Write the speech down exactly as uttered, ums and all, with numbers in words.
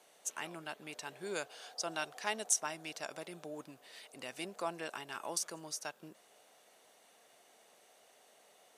hundert Metern Höhe, sondern keine zwei Meter über dem Boden, in der Windgondel einer ausgemusterten